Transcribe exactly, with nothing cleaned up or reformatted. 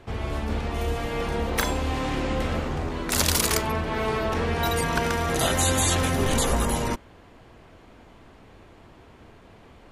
That's a security terminal.